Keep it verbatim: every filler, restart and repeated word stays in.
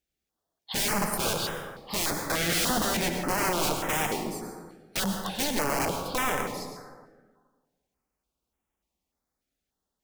Hamfish have elaborated growing bodies and peg-like toes.